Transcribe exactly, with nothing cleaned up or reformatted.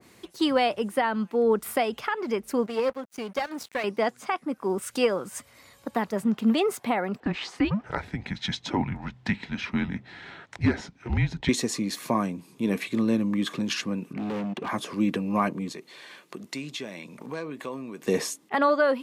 Q A exam boards say candidates will be able to demonstrate their technical skills. But that doesn't convince parent Kush Singh. I think it's just totally ridiculous, really. Yes, music G C S E is fine. You know, if you can learn a musical instrument, learn how to read and write music. But DJing, where are we going with this? And although